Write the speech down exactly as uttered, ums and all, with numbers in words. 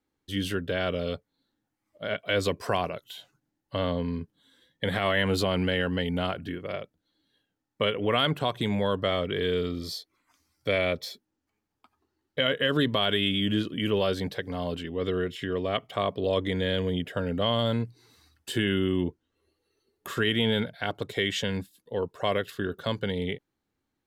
user data as a product, um, and how Amazon may or may not do that. But what I'm talking more about is that everybody utilizing technology, whether it's your laptop logging in when you turn it on, to creating an application or product for your company,